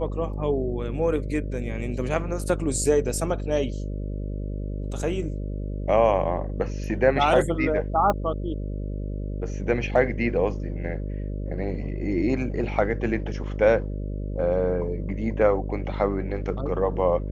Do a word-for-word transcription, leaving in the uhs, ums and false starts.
بكرهها ومقرف جدا، يعني انت مش عارف الناس تاكله ازاي، ده سمك ني، متخيل؟ اه اه بس ده انت مش حاجة عارف ال... جديدة. انت عارف اكيد. بس ده مش حاجة جديدة، قصدي ان يعني ايه ال- إيه الحاجات اللي انت شفتها آه جديدة وكنت حابب ان انت تجربها،